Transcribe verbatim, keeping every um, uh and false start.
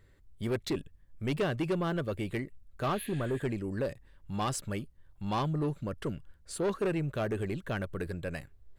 இவற்றில் மிக அதிகமான வகைகள் காசி மலைகளில் உள்ள மாஸ்மை, மாம்லூஹ் மற்றும் சோஹ்ரரிம் காடுகளில் காணப்படுகின்றன.